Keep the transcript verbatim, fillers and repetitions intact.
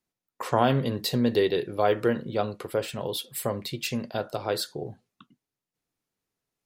Crime intimidated vibrant young professionals from teaching at the high school.